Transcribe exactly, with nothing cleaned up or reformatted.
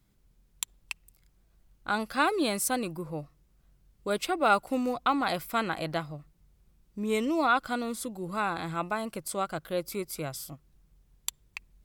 Ankaa mmiɛnsa na egu hɔ. Wɔatwa baako mu ama ɛfa na ɛda hɔ. Mmienu a aka no nso gu hɔ a nhaban nketewa kakra tuatua so.